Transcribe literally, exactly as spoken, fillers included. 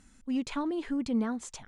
Will you tell me who denounced him?